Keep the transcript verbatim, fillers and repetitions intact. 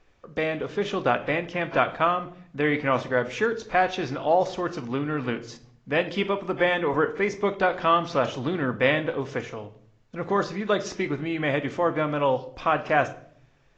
band official dot bandcamp dot com. There you can also grab shirts, patches, and all sorts of lunar loots. Then keep up with the band over at facebook dot com slash lunar band official. And of course, if you'd like to speak with me, you may head to Far Beyond Metal Podcast